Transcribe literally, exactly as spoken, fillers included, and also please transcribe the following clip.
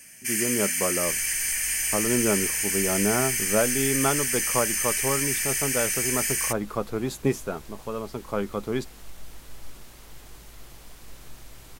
دیگه میاد بالا. حالا نمیدونم این خوبه یا نه، ولی منو به کاریکاتور میشناسن در صورتی مثلا کاریکاتوریست نیستم. من خودم مثلا کاریکاتوریست